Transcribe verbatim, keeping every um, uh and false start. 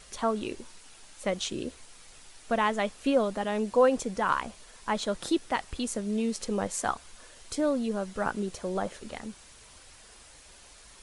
tell you," said she, "but as I feel that I am going to die, I shall keep that piece of news to myself, till you have brought me to life again."